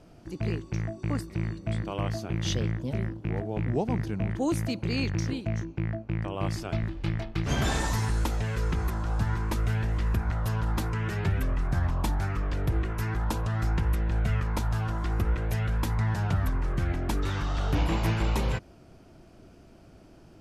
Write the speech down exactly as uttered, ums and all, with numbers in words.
Pusti priču. Pusti priču. Talasaj. Šetnja. U ovom, u ovom trenutku. Pusti priču. Priču. Talasaj.